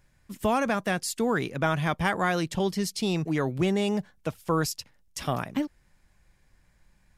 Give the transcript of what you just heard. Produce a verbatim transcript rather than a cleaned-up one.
thought about that story, about how Pat Riley told his team, we are winning the first time. I-